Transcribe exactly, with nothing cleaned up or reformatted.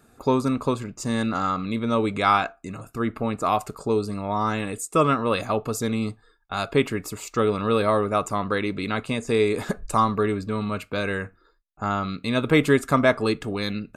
closing closer to ten. Um, and even though we got, you know, three points off the closing line, it still didn't really help us any. Uh, Patriots are struggling really hard without Tom Brady, but, you know, I can't say Tom Brady was doing much better. Um, you know, the Patriots come back late to win.